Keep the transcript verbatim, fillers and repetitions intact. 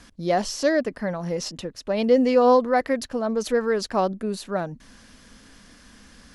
Yes, sir, the colonel hastened to explain. In the old records, Columbus River is called Goose Run.